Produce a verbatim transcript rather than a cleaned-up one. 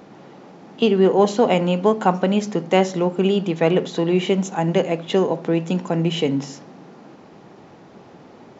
it will also enable companies to test locally developed solutions under actual operating conditions